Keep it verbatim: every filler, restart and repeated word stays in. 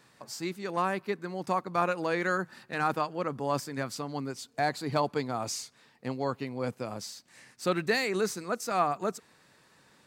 See if you like it, then we'll talk about it later. And I thought, what a blessing to have someone that's actually helping us and working with us. So today, listen, let's uh, let's